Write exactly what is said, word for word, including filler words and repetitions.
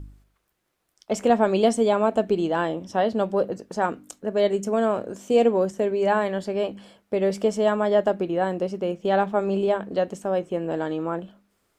Es que la familia se llama Tapiridae, ¿sabes? No puede, o sea, te podrías dicho, bueno, ciervo, cervidae, no sé qué, pero es que se llama ya Tapiridae, entonces si te decía la familia, ya te estaba diciendo el animal.